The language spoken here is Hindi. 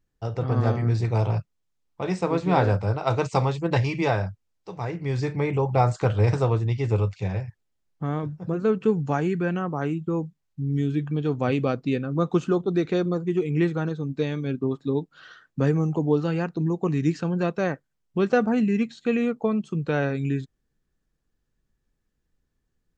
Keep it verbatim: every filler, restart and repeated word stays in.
ज्यादातर पंजाबी हाँ म्यूजिक आ रहा है। और ये समझ में क्योंकि आ यार जाता है ना, अगर समझ में नहीं भी आया तो भाई म्यूजिक में ही लोग डांस कर रहे हैं, समझने की जरूरत क्या है। हाँ मतलब जो वाइब है ना भाई, जो म्यूजिक में जो वाइब आती है ना, मैं कुछ लोग तो देखे मतलब कि जो इंग्लिश गाने सुनते हैं मेरे दोस्त लोग, भाई मैं उनको बोलता हूँ यार तुम लोग को लिरिक्स समझ आता है? बोलता है भाई लिरिक्स के लिए कौन सुनता है इंग्लिश।